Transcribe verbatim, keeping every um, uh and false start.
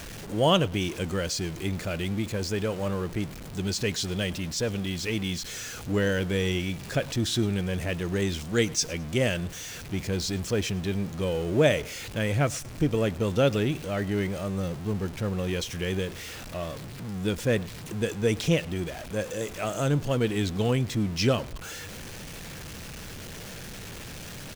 want to be aggressive in cutting because they don't want to repeat the mistakes of the nineteen seventies, eighties, where they cut too soon and then had to raise rates again because inflation didn't go away. Now you have people like Bill Dudley arguing on the Bloomberg terminal yesterday that uh, the Fed, that they can't do that. That uh, unemployment is going to jump.